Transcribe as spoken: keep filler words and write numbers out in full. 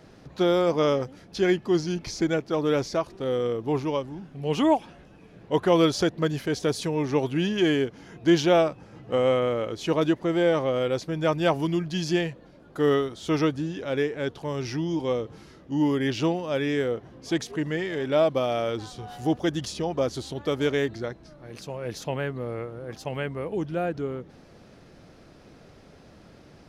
Euh, Thierry Kozik, sénateur de la Sarthe, euh, bonjour à vous. Bonjour. Au cœur de cette manifestation aujourd'hui, et déjà euh, sur Radio Prévert euh, la semaine dernière, vous nous le disiez que ce jeudi allait être un jour euh, où les gens allaient euh, s'exprimer, et là bah, vos prédictions bah, se sont avérées exactes. Elles sont, elles sont même, euh, elles sont même au-delà de...